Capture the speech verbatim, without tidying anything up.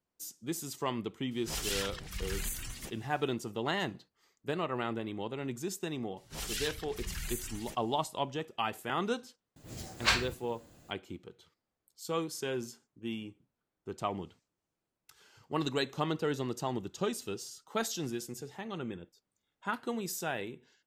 this is from the previous uh, uh, inhabitants of the land. They're not around anymore. They don't exist anymore. So therefore, it's it's a lost object. I found it, and so therefore I keep it. So says the the Talmud. One of the great commentaries on the Talmud, the Tosfos, questions this and says, hang on a minute. How can we say